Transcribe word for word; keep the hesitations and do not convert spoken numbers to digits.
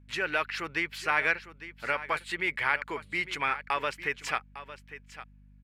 राज्य लक्षद्वीप सागर र पश्चिमी घाटको बीचमा अवस्थित छ।